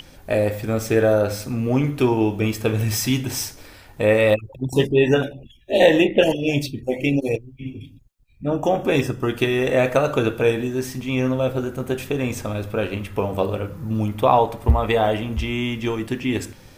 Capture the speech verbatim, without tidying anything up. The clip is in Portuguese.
é, financeiras muito bem estabelecidas, é, com certeza, é, literalmente, para quem não é rico, não compensa, porque é aquela coisa, para eles esse dinheiro não vai fazer tanta diferença, mas pra gente, pô, é um valor muito alto para uma viagem de, de oito dias.